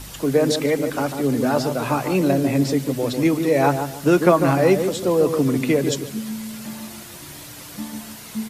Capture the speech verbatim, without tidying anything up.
skulle være en skabende kraft i universet, der har en eller anden hensigt med vores liv, det er, vedkommende har ikke forstået at kommunikere det.